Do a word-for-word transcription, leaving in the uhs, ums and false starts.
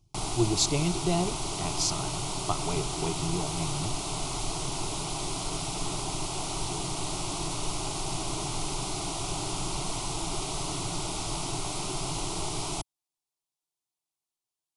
Will you stand it, Daddy? asked Simon, by way of waking the old man.